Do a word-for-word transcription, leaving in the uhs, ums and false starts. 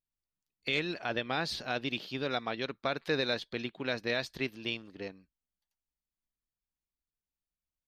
Él además ha dirigido la mayor parte de las películas de Astrid Lindgren.